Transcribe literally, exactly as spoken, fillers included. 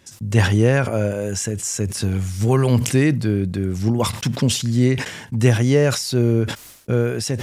derrière euh, cette, cette volonté de, de vouloir tout concilier, derrière ce, euh, cette